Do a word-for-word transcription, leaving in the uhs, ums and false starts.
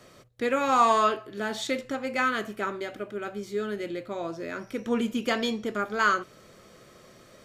Però la scelta vegana ti cambia proprio la visione delle cose, anche politicamente parlando.